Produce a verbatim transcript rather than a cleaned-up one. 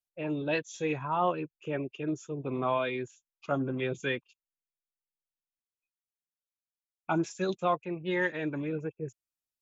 and let's see how it can cancel the noise from the music. I'm still talking here, and the music is